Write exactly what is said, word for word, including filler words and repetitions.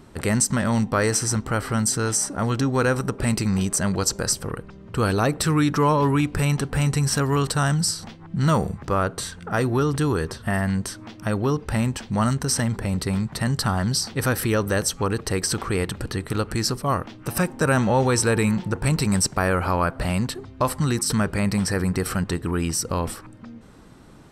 Against my own biases and preferences, I will do whatever the painting needs and what's best for it. Do I like to redraw or repaint a painting several times? No, but I will do it, and I will paint one and the same painting ten times if I feel that's what it takes to create a particular piece of art. The fact that I'm always letting the painting inspire how I paint often leads to my paintings having different degrees of